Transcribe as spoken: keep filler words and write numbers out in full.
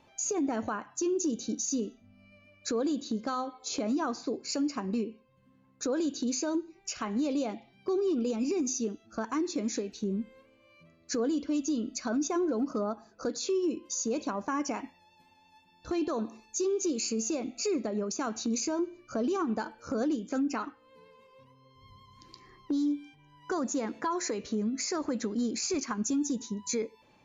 现代化经济体系，着力提高全要素生产率，着力提升产业链、供应链韧性和安全水平，着力推进城乡融合和区域协调发展，推动经济实现质的有效提升和量的合理增长。一、构建高水平社会主义市场经济体制。